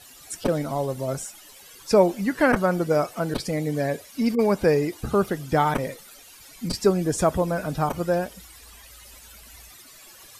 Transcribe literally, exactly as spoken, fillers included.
it's killing all of us. So you're kind of under the understanding that even with a perfect diet, you still need to supplement on top of that?